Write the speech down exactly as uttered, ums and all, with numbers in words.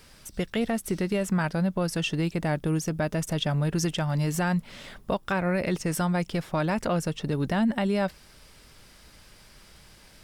به غیر از تعدادی از مردان بازداشت‌شده‌ای که در دو روز بعد از تجمع روز جهانی زن با قرار التزام و کفالت آزاد شده بودند، علی